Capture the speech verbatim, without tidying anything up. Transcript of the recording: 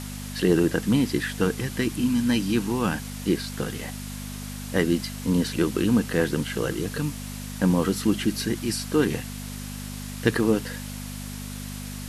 Следует отметить, что это именно его история. А ведь не с любым и каждым человеком может случиться история. Так вот,